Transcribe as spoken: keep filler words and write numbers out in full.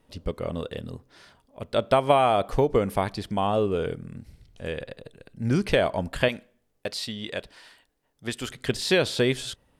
de bør gøre noget andet. Og der, der var Coburn faktisk meget øh, øh, nidkær omkring at sige, at hvis du skal kritisere safes,